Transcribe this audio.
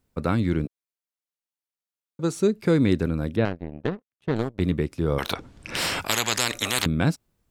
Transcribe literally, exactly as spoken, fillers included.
yüründü. Arabası köy meydanına geldiğinde Çelo beni bekliyordu. Arabadan iner inmez